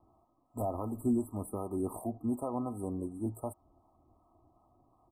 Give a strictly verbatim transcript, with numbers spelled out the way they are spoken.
در حالی که یک مشاهده خوب میتواند زندگی کسی